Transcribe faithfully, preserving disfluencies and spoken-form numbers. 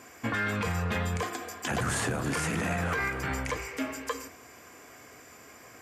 La douceur de ses lèvres.